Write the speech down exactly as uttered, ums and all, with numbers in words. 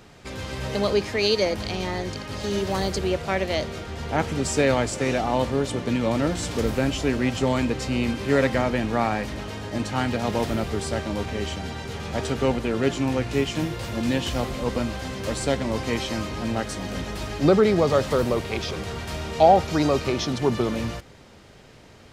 and what we created, and he wanted to be a part of it. After the sale, I stayed at Oliver's with the new owners, but eventually rejoined the team here at Agave and Rye in time to help open up their second location. I took over the original location, and Nish helped open our second location in Lexington. Liberty was our third location. All three locations were booming.